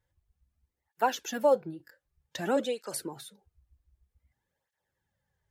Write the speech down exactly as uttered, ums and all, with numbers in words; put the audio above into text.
Wasz przewodnik, czarodziej kosmosu.